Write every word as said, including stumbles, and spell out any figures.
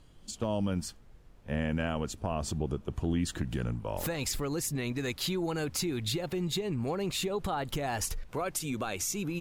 installments, and now it's possible that the police could get involved. Thanks for listening to the Q one oh two Jeff and Jen Morning Show podcast, brought to you by C B